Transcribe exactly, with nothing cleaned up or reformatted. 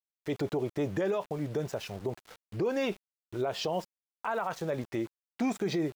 fait autorité dès lors qu'on lui donne sa chance. Donc, donnez la chance à la rationalité. Tout ce que j'ai